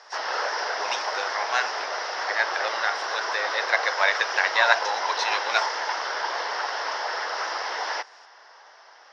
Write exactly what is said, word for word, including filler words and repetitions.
bonito, es romántico. Fíjate, da una fuente de letras que parecen talladas con un cuchillo en una